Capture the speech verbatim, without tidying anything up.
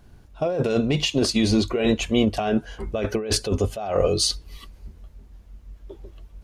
However, Michnus uses Greenwich Mean Time like the rest of the Faroes.